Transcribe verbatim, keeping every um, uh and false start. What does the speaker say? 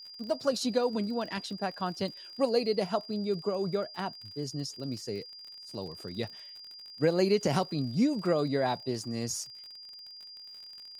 the place you go when you want action-packed content related to helping you grow your app business. Let me say it slower for you. Related to helping you grow your app business